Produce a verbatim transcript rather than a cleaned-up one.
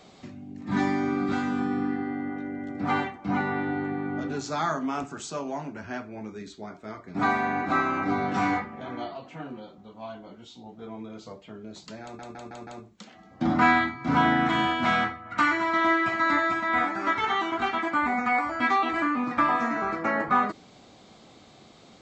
A desire of mine for so long to have one of these White Falcons. And uh, I'll turn the, the volume up just a little bit on this. I'll turn this down, down, down, down, down.